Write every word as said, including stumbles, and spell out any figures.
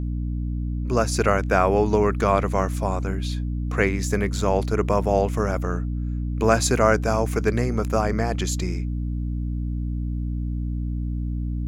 Blessed art thou, O Lord God of our fathers, praised and exalted above all forever. Blessed art thou for the name of thy majesty.